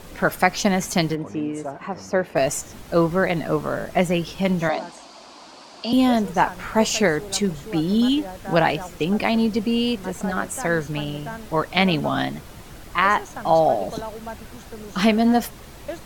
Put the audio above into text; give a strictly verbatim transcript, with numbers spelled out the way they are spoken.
perfectionist tendencies have surfaced over and over as a hindrance. And that pressure to be what I think I need to be does not serve me or anyone at all. I'm in the